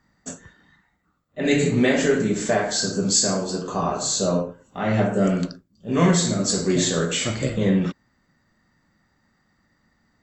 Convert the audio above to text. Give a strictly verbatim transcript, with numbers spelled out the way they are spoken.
And they could measure the effects of themselves at cause. So I have done enormous amounts of research okay. in